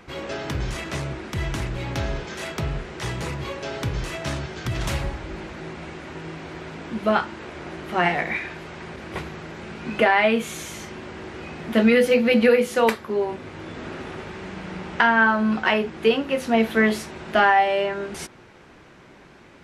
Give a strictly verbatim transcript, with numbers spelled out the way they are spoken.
But fire. Guys, the music video is so cool. Um, I think it's my first time